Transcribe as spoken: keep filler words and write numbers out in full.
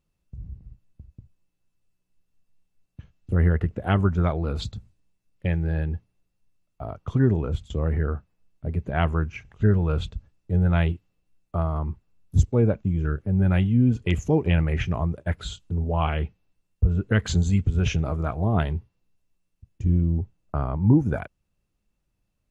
So right here, I take the average of that list and then uh, clear the list. So right here, I get the average, clear the list, and then I um, display that to user. And then I use a float animation on the X and Y, X and Z position of that line to uh, move that.